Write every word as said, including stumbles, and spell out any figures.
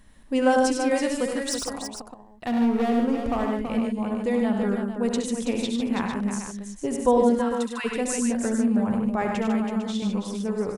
We love to hear the Flickers call, and we readily pardon any one of their number, which as occasionally happens, is bold enough to wake us in the early morning by drumming on the shingles of the roof.